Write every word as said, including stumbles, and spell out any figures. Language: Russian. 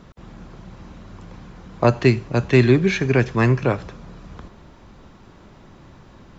а ты а ты любишь играть в майнкрафт?